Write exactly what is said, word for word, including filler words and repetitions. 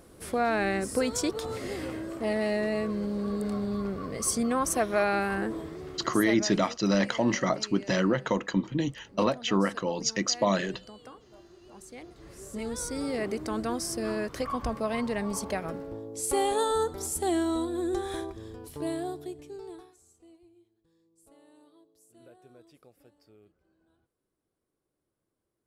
Fois euh, poétique. Euh, sinon, ça va. Created after their contract with their record company, Elektra Records, expired. Mais aussi euh, des tendances euh, très contemporaines de la musique arabe. La thématique en fait. Euh...